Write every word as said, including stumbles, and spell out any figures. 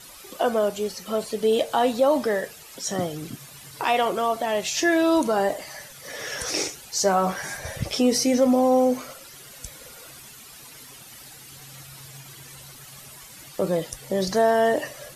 emoji is supposed to be a yogurt thing. I don't know if that is true, but so can you see them all? Okay, there's that.